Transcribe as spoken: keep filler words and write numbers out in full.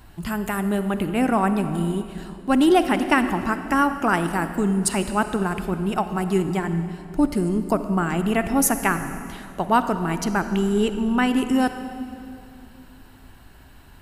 ทางการเมืองมันถึงได้ร้อนอย่างนี้วันนี้เลขาธิการของพรรคก้าวไกลค่ะคุณชัยธวัฒน์ตุลาธนนี่ออกมายืนยันพูดถึงกฎหมายนิรโทษกรรมบอกว่ากฎหมายฉบับนี้ไม่ได้เอื้อ